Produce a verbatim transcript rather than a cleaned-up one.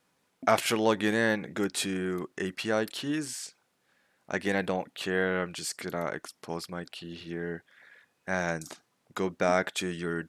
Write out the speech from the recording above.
After logging in, go to A P I keys. Again, I don't care. I'm just gonna expose my key here and go back to your